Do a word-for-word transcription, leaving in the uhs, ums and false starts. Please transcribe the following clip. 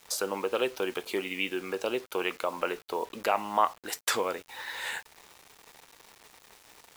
e non beta lettori, perché io li divido in beta lettori e gamma, letto- gamma lettori.